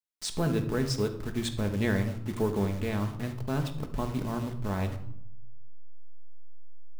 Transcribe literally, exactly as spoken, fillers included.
Splendid bracelet produced by Venerian before going down and clasped upon the arm of Bride.